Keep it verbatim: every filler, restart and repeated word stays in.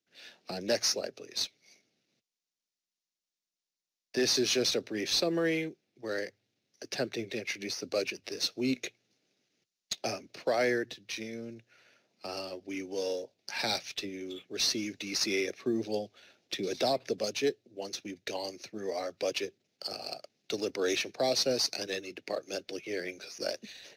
Uh, next slide, please. This is just a brief summary. We're attempting to introduce the budget this week. Um, prior to June, uh, we will have to receive D C A approval to adopt the budget once we've gone through our budget uh, deliberation process and any departmental hearings that